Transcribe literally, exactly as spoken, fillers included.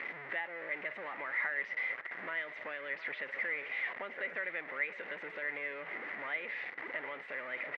better and gets a lot more heart. Mild spoilers for Schitt's Creek. Once they sort of embrace that this is their new life, and once they're like,